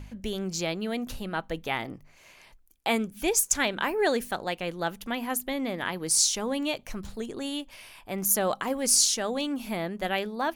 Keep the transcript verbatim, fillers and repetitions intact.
being genuine came up again. And this time, I really felt like I loved my husband and I was showing it completely. And so I was showing him that I loved